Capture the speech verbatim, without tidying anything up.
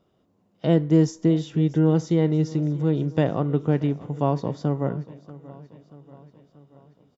At this stage, we do not see any significant impact on the credit profiles of servers.